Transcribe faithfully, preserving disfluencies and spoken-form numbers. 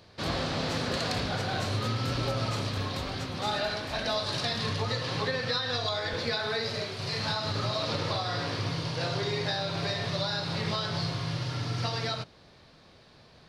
Alright, I have y'all's attention. We're, we're going to dyno our M T I Racing in-house development car that we have been for the last few months coming up.